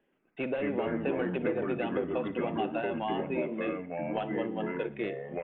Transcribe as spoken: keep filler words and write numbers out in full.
सीधा ही वन से मल्टीप्लाई करके जहाँ पे फर्स्ट वन आता है वहां से वन वन वन करके